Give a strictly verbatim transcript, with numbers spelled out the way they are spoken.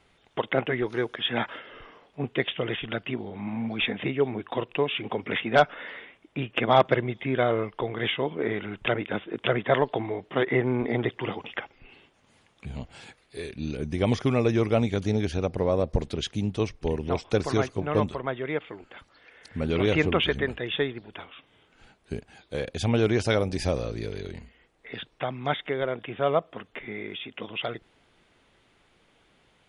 Por tanto, yo creo que será un texto legislativo muy sencillo, muy corto, sin complejidad, y que va a permitir al Congreso el tramitar, tramitarlo como en, en lectura única. No. Eh, digamos que una ley orgánica tiene que ser aprobada por tres quintos, por no, dos tercios. Por ma- no, no, por mayoría absoluta. Mayoría por ciento setenta y seis diputados. Sí. Eh, esa mayoría está garantizada a día de hoy. Está más que garantizada porque si todo sale